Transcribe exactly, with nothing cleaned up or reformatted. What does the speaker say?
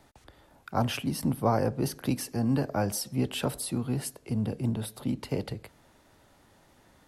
Anschließend war er bis Kriegsende als Wirtschaftsjurist in der Industrie tätig.